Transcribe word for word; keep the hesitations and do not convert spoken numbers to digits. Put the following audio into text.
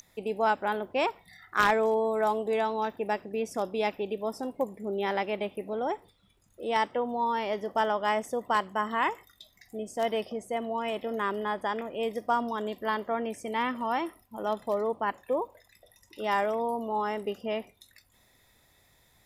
দিব আপোনালোকে আৰু ৰং বিৰঙৰ কিবা কিবি ছবি আঁকি দিবচোন খুব ধুনীয়া লাগে দেখিবলৈ ইয়াতো মই এজোপা লগাইছো পাতবাহাৰ নিশ্চয় দেখিছে মই এটো নাম নাজানো এইজোপা মনি প্লান্টৰ নিচিনাই হয় অলপ সৰু পাতটো ইয়াৰো মই বিশেষ